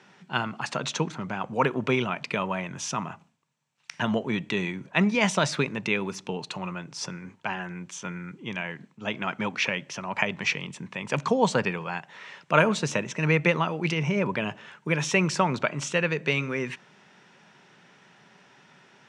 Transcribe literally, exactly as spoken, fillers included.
um, I started to talk to them about what it will be like to go away in the summer and what we would do. And yes, I sweetened the deal with sports tournaments and bands and, you know, late night milkshakes and arcade machines and things. Of course I did all that. But I also said it's going to be a bit like what we did here. We're going to we're going to sing songs, but instead of it being with